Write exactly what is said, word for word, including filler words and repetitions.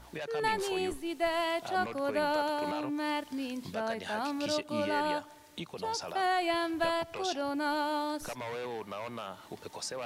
Ne nézz ide, csak oda, mert nincs rajtam rokola, csak fejembe korona.